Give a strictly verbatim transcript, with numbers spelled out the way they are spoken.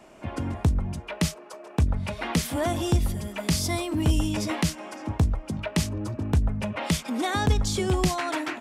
If we're here for the same reason, and now that you